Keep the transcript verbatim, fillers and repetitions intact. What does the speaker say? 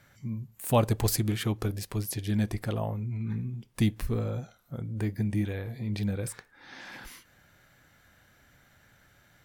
foarte posibil și o predispoziție genetică la un tip de gândire ingineresc.